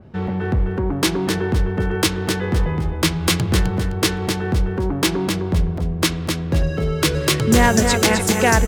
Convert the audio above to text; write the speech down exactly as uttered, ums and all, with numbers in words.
Now that you asked, you gotta